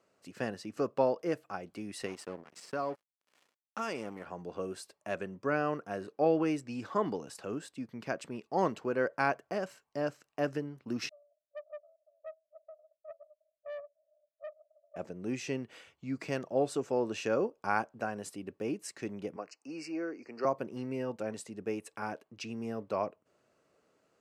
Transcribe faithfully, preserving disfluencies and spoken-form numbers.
Fantasy football, if I do say so myself. I am your humble host, Evan Brown. As always, the humblest host. You can catch me on Twitter at F F Evan Lucian. Evan Lucian. You can also follow the show at Dynasty Debates. Couldn't get much easier. You can drop an email, dynastydebates at gmail dot com.